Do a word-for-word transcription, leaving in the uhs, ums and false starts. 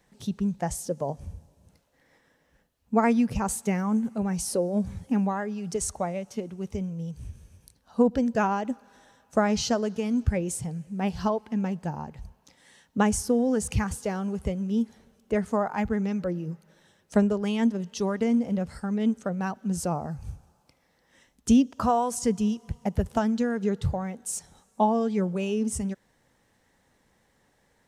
keeping festival. Why are you cast down, O my soul, and why are you disquieted within me? Hope in God, for I shall again praise him, my help and my God. My soul is cast down within me, therefore I remember you, from the land of Jordan and of Hermon from Mount Mizar. Deep calls to deep at the thunder of your torrents, all your waves and your